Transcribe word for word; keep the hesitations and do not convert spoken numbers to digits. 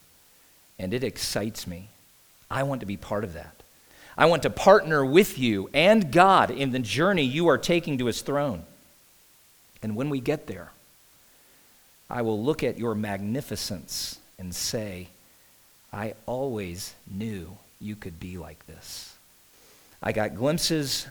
And it excites me. I want to be part of that. I want to partner with you and God in the journey you are taking to his throne. And when we get there, I will look at your magnificence and say, I always knew you could be like this. I got glimpses